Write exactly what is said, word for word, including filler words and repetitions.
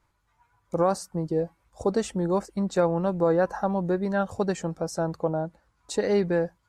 راست میگه. خودش میگفت این جوونا باید همو ببینن خودشون پسند کنن. چه عیبه؟